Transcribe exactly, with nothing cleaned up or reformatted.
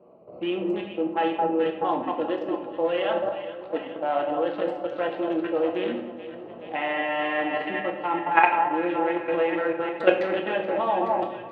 Being from how you can do it home. So this is soya, it's uh, delicious, freshly soybean, and super compact, really great flavors. So if you were to do it at home,